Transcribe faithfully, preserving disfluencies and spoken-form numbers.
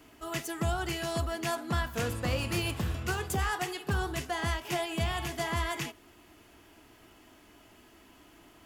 Oh, it's a rodeo, but not my first baby. Burnt out and you pull me back. Hey, yeah, to that.